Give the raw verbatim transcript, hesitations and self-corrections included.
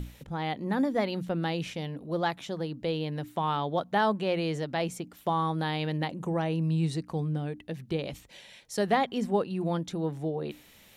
player, none of that information will actually be in the file. What they'll get is a basic file name and that grey musical note of death. So that is what you want to avoid.